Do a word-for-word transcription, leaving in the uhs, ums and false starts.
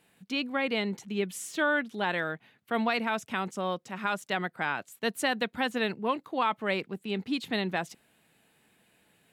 dig right into the absurd letter from White House counsel to House Democrats that said the president won't cooperate with the impeachment investigation.